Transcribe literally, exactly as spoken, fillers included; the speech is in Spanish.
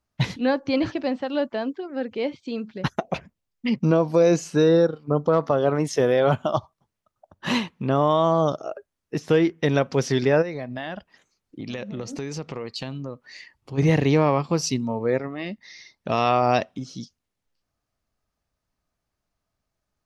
No tienes que pensarlo tanto porque es simple. No puede ser, no puedo apagar mi cerebro. No, estoy en la posibilidad de ganar y la- lo Ujú. estoy desaprovechando. Voy de arriba a abajo sin moverme. Ah, y